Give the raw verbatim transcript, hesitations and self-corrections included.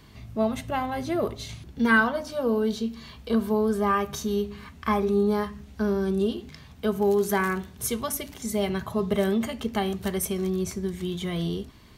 Vamos para a aula de hoje. Na aula de hoje, eu vou usar aqui a linha Anne. Eu vou usar, se você quiser, na cor branca, que tá aparecendo no início do vídeo aí.